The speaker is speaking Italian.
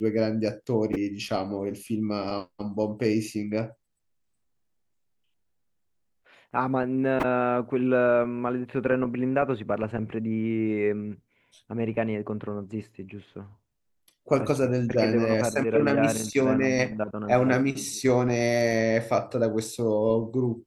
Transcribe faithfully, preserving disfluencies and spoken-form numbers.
due grandi attori, diciamo, il film ha un buon pacing. Ah, ma in eh, quel eh, maledetto treno blindato si parla sempre di ehm, americani contro nazisti, giusto? Qualcosa Perché, del perché devono genere, è far sempre una deragliare il treno missione, blindato è una nazisti. missione fatta da questo gruppo